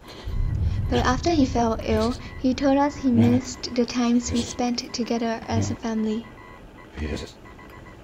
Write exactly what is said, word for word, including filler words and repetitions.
But after he fell ill, he told us he missed the times we spent together as a family. Yes.